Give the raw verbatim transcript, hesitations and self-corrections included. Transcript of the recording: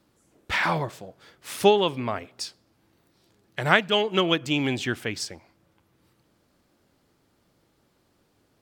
powerful, full of might. And I don't know what demons you're facing.